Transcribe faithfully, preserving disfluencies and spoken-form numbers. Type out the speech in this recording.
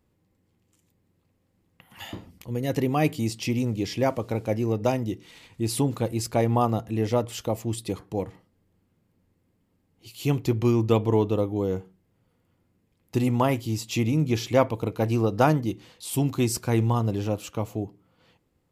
У меня три майки из черинги, шляпа крокодила Данди и сумка из каймана лежат в шкафу с тех пор. И кем ты был, добро дорогое? Три майки из черинги, шляпа крокодила Данди, сумка из каймана лежат в шкафу.